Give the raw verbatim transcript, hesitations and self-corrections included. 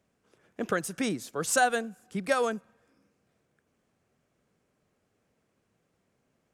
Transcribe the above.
and Prince of Peace. Verse seven, keep going.